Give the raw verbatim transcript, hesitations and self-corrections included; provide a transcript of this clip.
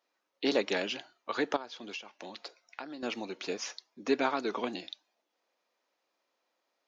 Élagage, réparation de charpente, aménagement de pièces, débarras de grenier.